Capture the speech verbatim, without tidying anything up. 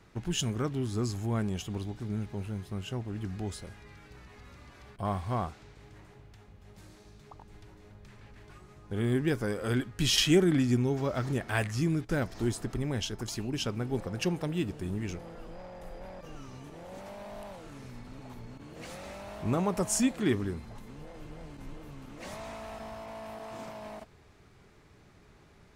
Пропущен награду за звание, чтобы разблокировать сначала победить босса. Ага. Ребята, пещеры ледяного огня. Один этап, то есть ты понимаешь, это всего лишь одна гонка. На чем он там едет-то, я не вижу. На мотоцикле, блин.